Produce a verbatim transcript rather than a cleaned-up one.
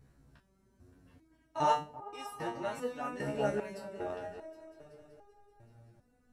आप इस घटना से जानने की